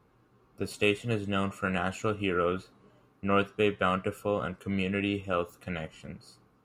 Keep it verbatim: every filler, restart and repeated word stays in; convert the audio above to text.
The station is known for Natural Heroes, North Bay Bountiful and Community Health Connections.